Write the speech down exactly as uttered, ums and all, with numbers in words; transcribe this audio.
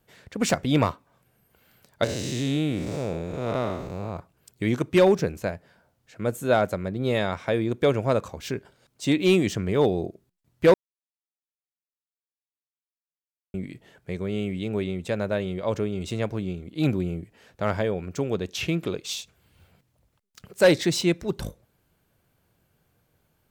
这不傻逼吗？而有一个标准在，什么字啊，怎么念啊，还有一个标准化的考试。其实英语是没有标英语，美国英语、英国英语、加拿大英语、澳洲英语、新加坡英语、印度英语，当然还有我们中国的 Chinglish。在这些不同